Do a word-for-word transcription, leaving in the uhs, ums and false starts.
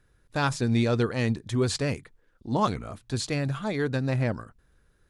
Fasten the other end to a stake, long enough to stand higher than the hammer.